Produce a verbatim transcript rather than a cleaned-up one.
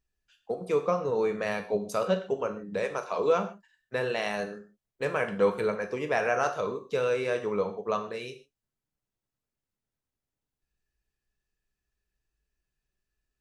Cũng chưa có người mà cùng sở thích của mình để mà thử á, nên là nếu mà được thì lần này tôi với bà ra đó thử chơi, ơ, dù lượn một lần đi.